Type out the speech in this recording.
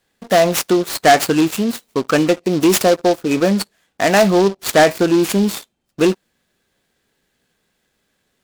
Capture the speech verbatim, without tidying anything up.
Thanks to Stat Solutions for conducting this type of events, and I hope Stat Solutions will